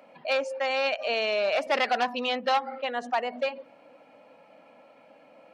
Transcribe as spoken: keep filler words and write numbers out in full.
este, eh, este reconocimiento que nos parece